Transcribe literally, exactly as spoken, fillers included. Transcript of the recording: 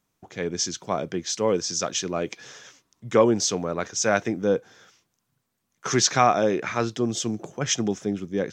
okay, this is quite a big story. This is actually like going somewhere. Like I say, I think that Chris Carter has done some questionable things with the X